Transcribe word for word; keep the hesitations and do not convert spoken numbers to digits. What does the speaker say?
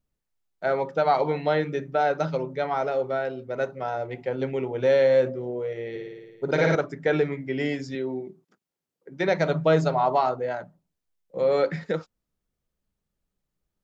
آه، مجتمع اوبن مايندد بقى، دخلوا الجامعة لقوا بقى البنات مع بيكلموا الولاد و... والدكاترة بتتكلم انجليزي، والدنيا كانت بايظة مع بعض يعني. و...